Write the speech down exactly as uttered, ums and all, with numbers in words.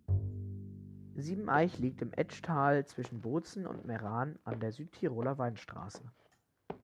Siebeneich liegt im Etschtal zwischen Bozen und Meran an der Südtiroler Weinstraße.